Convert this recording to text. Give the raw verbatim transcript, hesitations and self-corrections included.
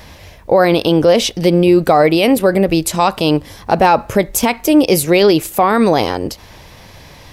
or in English, The New Guardians. We're going to be talking about protecting Israeli farmland.